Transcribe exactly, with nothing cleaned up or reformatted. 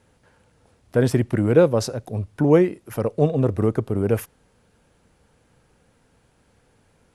Tydens hierdie periode was ek ontplooi vir 'n ononderbroke periode